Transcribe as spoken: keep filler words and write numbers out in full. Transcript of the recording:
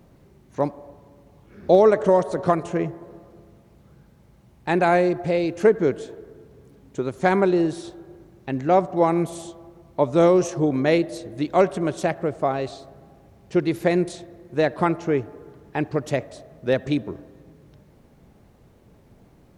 from all across the country, and I pay tribute to the families and loved ones of those who made the ultimate sacrifice to defend their country and protect their people.